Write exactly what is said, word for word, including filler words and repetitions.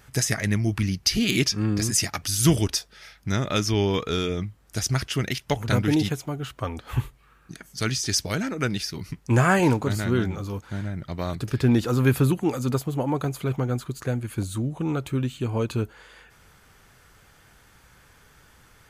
das ist ja eine Mobilität, mhm. das ist ja absurd. Ne? Also äh, das macht schon echt Bock. Da dann durch die... Da bin ich jetzt mal gespannt. Soll ich es dir spoilern oder nicht so? Nein, um Gottes nein, nein, Willen. Also nein, nein, aber bitte, bitte nicht. Also wir versuchen, also das muss man auch mal ganz, vielleicht mal ganz kurz klären. Wir versuchen natürlich hier heute